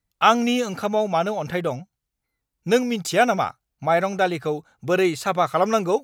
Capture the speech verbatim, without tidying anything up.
आंनि ओंखामआव मानो अन्थाय दं? नों मिन्थिया नामा माइरं-दालिखौ बोरै साफा खालामनांगौ?